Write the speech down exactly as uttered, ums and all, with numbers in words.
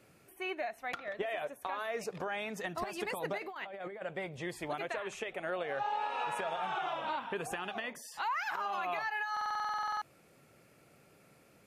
See this right here. This yeah, yeah. Eyes, brains, and oh, testicles. You missed the big one. Oh, yeah, we got a big, juicy Look one, which that. I was shaking earlier. Oh! You see how that one? Hear the sound it makes? Oh, oh. I got it all.